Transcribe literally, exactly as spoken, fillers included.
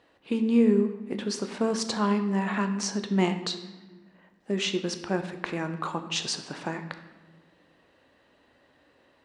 He knew it was the first time their hands had met, though she was perfectly unconscious of the fact.